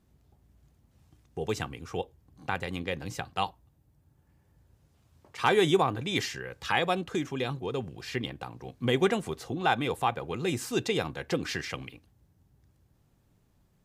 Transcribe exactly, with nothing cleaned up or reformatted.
我不想明说，大家应该能想到。查阅以往的历史，台湾退出联合国的五十年当中，美国政府从来没有发表过类似这样的正式声明。